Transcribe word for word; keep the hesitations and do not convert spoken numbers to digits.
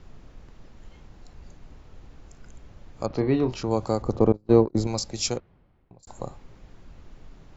А ты видел чувака, который сделал из москвича Москва?